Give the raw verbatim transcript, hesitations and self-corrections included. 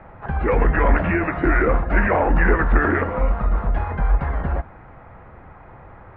Tell me gonna give it to you. He gonna give it to you.